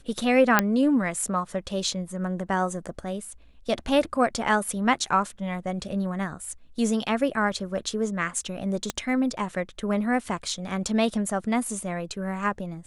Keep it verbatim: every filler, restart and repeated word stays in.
He carried on numerous small flirtations among the belles of the place, yet paid court to Elsie much oftener than to anyone else, using every art of which he was master in the determined effort to win her affection and to make himself necessary to her happiness.